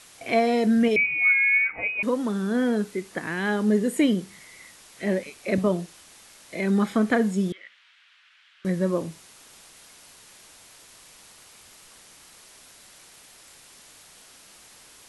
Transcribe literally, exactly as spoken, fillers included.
É meio romance e tal, mas assim, é, é bom. É uma fantasia, mas é bom.